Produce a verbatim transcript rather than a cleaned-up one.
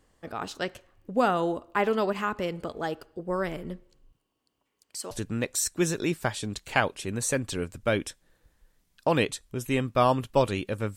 my gosh, like, whoa, I don't know what happened, but like, we're in. So an exquisitely fashioned couch in the centre of the boat. On it was the embalmed body of a